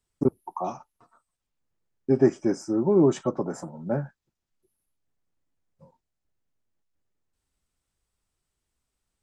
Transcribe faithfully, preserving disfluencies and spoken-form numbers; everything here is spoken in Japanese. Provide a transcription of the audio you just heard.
スープとか出てきて、すごい美味しかったですもんね。